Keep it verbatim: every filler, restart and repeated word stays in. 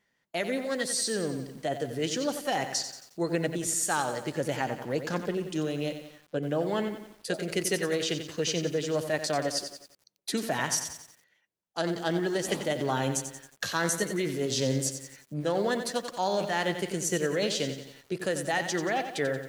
everyone assumed that the visual effects were going to be solid because they had a great company doing it, but no one took in consideration pushing the visual effects artists too fast, un- unrealistic deadlines, constant revisions. No one took all of that into consideration because that director